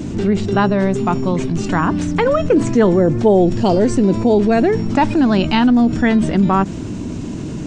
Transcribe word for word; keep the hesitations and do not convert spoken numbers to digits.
ruched leathers, buckles, and straps. And we can still wear bold colors in the cold weather. Definitely animal prints embossed.